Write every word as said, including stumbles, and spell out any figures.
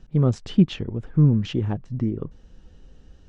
He must teach her with whom she had to deal.